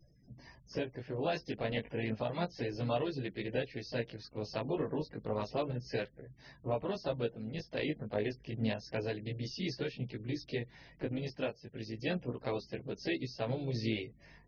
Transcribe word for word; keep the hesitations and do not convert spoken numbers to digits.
Церковь и власти, по некоторой информации, заморозили передачу Исаакиевского собора Русской Православной Церкви. Вопрос об этом не стоит на повестке дня, сказали би би си источники, близкие к администрации президента, в руководстве эр бэ цэ и в самом музее.